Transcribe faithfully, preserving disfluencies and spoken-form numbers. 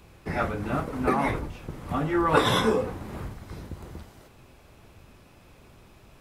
have enough knowledge on your own